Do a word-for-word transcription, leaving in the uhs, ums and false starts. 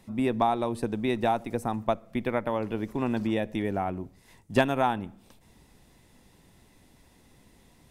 බිය බාල ඖෂධ බිය ජාතික සම්පත් පිට රටවලට විකුණන බිය ඇති වෙලාලු. ජනරානි